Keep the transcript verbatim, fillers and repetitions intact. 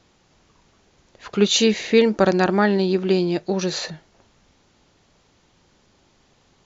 включи фильм паранормальные явления ужасы